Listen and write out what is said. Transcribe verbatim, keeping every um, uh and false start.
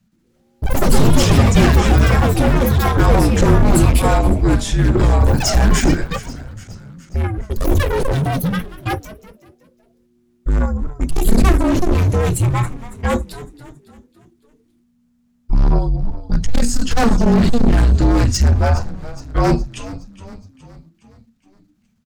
会去呃潜水。我第一次唱红一年多以前吧，然后